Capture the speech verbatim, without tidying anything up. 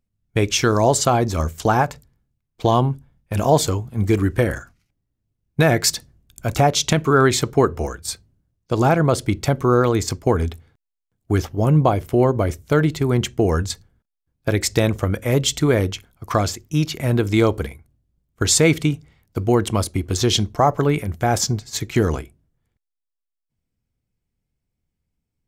Make sure all sides are flat, plumb, and also in good repair. Next, attach temporary support boards. The ladder must be temporarily supported with one by four by thirty-two inch boards that extend from edge to edge across each end of the opening. For safety, the boards must be positioned properly and fastened securely.